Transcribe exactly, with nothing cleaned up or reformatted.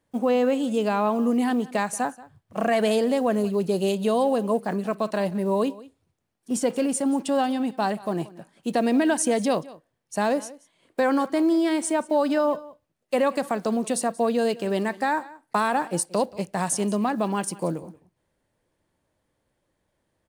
un jueves y llegaba un lunes a mi casa rebelde, bueno, digo, llegué yo, vengo a buscar mi ropa, otra vez me voy. Y sé que le hice mucho daño a mis padres con esto. Y también me lo hacía yo, ¿sabes? Pero no tenía ese apoyo, creo que faltó mucho ese apoyo de que ven acá, para, stop, estás haciendo mal, vamos al psicólogo.